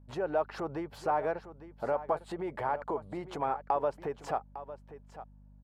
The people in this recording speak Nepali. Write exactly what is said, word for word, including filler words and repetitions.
राज्य लक्षद्वीप सागर र पश्चिमी घाटको बीचमा अवस्थित छ।